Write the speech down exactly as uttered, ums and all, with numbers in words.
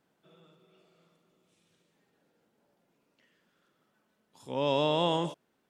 خاف